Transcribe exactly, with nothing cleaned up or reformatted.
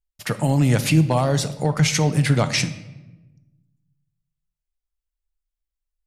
after only a few bars of orchestral introduction.